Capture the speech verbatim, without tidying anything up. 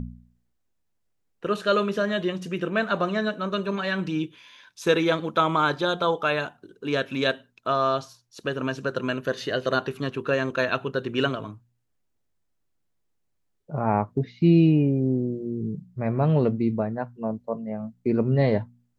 Terus kalau misalnya di yang Spider-Man, abangnya nonton cuma yang di seri yang utama aja atau kayak lihat-lihat uh, Spider-Man Spider-Man versi alternatifnya juga yang kayak aku tadi bilang nggak, Bang? Aku sih memang lebih banyak nonton yang filmnya ya.